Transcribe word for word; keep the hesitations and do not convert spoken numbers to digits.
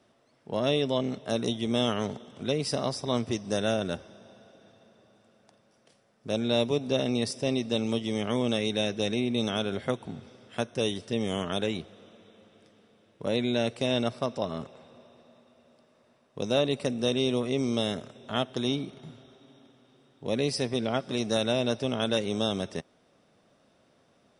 وأيضا الإجماع ليس أصلا في الدلالة، بل لا بد أن يستند المجمعون إلى دليل على الحكم حتى يجتمعوا عليه، وإلا كان خطأ. وذلك الدليل إما عقلي وليس في العقل دلالة على إمامته،